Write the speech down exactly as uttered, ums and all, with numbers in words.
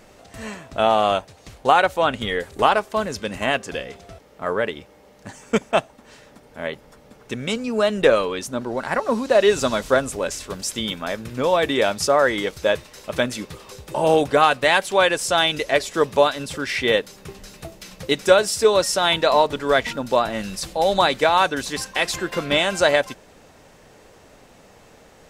A uh, lot of fun here. A lot of fun has been had today already. Alright. Diminuendo is number one. I don't know who that is on my friends list from Steam. I have no idea. I'm sorry if that offends you. Oh god, that's why it assigned extra buttons for shit. It does still assign to all the directional buttons. Oh my god, there's just extra commands I have to...